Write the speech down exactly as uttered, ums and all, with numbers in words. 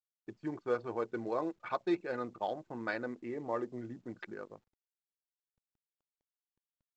beziehungsweise heute Morgen, hatte ich einen Traum von meinem ehemaligen Lieblingslehrer.